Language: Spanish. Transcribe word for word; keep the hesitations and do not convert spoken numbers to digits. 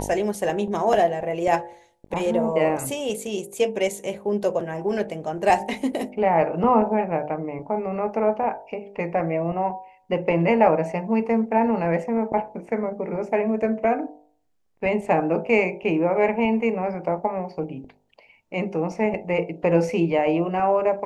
salimos a la misma hora, la realidad. Ah, Pero ya. sí, sí, siempre es, es junto con alguno te encontrás. Claro, no, es verdad también. Cuando uno trota, este, también uno, depende de la hora. Si es muy temprano, una vez se me, pa- se me ocurrió salir muy temprano, pensando que, que iba a haber gente y no, yo estaba como solito. Entonces, de, pero sí, ya hay una hora